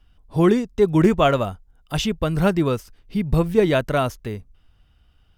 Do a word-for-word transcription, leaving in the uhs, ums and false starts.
होळी ते गुढीपाडवा अशी पंधरा दिवस ही भव्य यात्रा असते.